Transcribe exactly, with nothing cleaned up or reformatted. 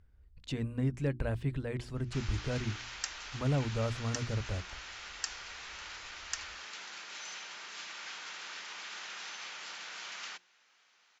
चेन्नईतल्या ट्रॅफिक लाईट्सवरचे भिकारी मला उदासवाणं करतात.